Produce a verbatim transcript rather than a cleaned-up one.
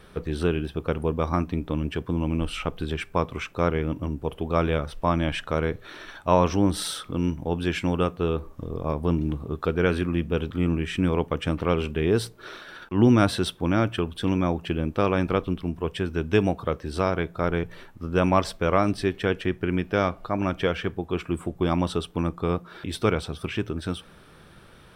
despre care vorbea Huntington începând în o mie nouă sute șaptezeci și patru și care în, în Portugalia, Spania și care au ajuns în optzeci și nouă odată, având căderea zidului Berlinului și în Europa Centrală și de Est, lumea, se spunea, cel puțin lumea occidentală, a intrat într-un proces de democratizare care dădea mari speranțe, ceea ce îi permitea cam în aceeași epocă și lui Fukuyama să spună că istoria s-a sfârșit în sensul